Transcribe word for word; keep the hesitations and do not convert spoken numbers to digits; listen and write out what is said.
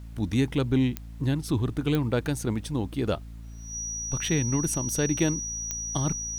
പുതിയ ക്ലബ്ബിൽ ഞാൻ സുഹൃത്തുക്കളെ ഉണ്ടാക്കാൻ ശ്രമിച്ചു നോക്കിയതാ, പക്ഷേ എന്നോട് സംസാരിക്കാൻ ആർക്കും